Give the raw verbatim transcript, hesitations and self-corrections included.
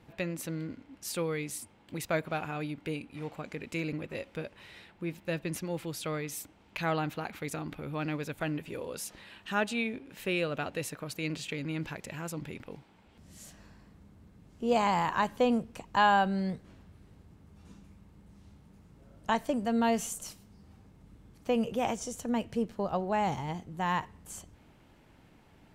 Been some stories. We spoke about how you be you're quite good at dealing with it, but we've there have been some awful stories. Caroline Flack, for example, who I know was a friend of yours. How do you feel about this across the industry and the impact it has on people? Yeah, I think um, I think the most thing, yeah, it's just to make people aware that